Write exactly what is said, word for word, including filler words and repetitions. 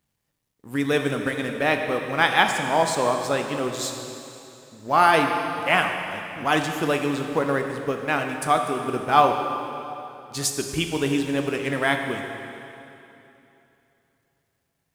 reliving and bringing it back. But when I asked him also, I was like, you know, just why now? Like, why did you feel like it was important to write this book now? And he talked a little bit about just the people that he's been able to interact with